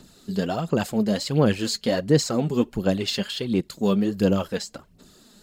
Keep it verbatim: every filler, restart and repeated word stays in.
dollars, la fondation a jusqu'à décembre pour aller chercher les trois mille dollars restants.